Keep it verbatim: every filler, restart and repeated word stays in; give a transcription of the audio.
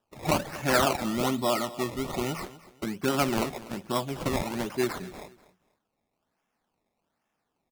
Hera, a member of positions in government and professional organizations.